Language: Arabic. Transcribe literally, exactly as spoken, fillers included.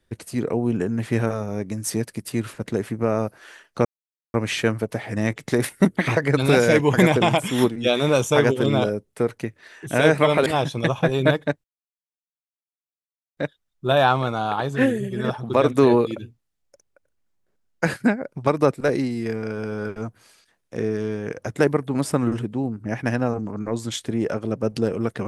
كتير قوي لان فيها جنسيات كتير، فتلاقي في بقى كرم الشام فاتح هناك، تلاقي في حاجات انا سايبه هنا. حاجات السوري، يعني انا سايبه حاجات هنا، التركي. اه سايب راح كرم عليك. هنا عشان اروح عليه هناك. لا يا عم، انا عايز المدينه الجديده اروح اكل فيها ملوخيه برضو جديده. برضو هتلاقي آه، آه، هتلاقي برضو مثلا الهدوم. يعني احنا هنا لما بنعوز نشتري اغلى بدله يقول لك